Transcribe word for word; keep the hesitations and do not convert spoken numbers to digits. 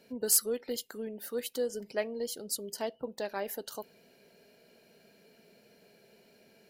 bis rötlich-grünen Früchte sind länglich und zum Zeitpunkt der Reife trocken.